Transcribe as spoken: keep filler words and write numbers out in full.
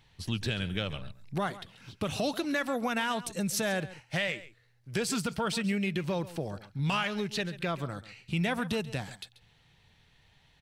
It's lieutenant governor. Right. But Holcomb never went out and said, hey, this is the person you need to vote for, my lieutenant governor. He never did that.